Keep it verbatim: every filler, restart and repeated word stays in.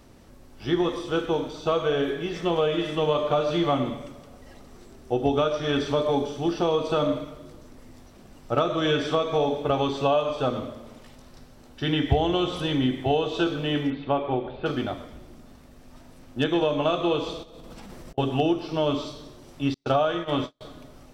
Život svetog Save iznova i iznova kazivan obogaćuje svakog slušaoca, raduje svakog pravoslavca, čini ponosnim i posebnim svakog Srbina. Njegova mladost, odlučnost i strajnost